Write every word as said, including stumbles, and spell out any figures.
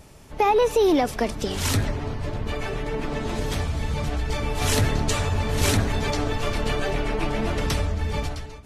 पहले से ही लव करती है।